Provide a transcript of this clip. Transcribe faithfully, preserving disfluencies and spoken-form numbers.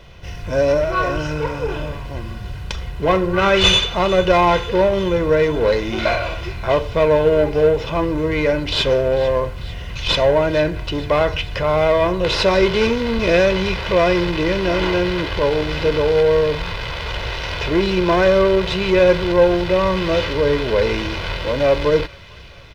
Uh, one night on a dark, lonely railway, our fellow, both hungry and sore, saw an empty boxcar on the siding, and he climbed in and then closed the door. Three miles he had rode on that railway when a break